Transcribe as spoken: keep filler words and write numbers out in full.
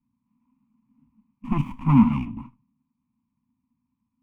Test five.